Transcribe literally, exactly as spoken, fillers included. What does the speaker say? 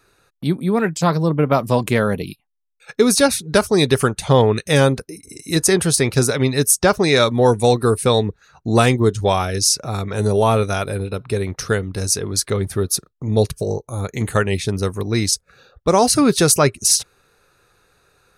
You you wanted to talk a little bit about vulgarity. It was just definitely a different tone, and it's interesting because, I mean, it's definitely a more vulgar film language-wise, um, and a lot of that ended up getting trimmed as it was going through its multiple uh, incarnations of release. But also it's just like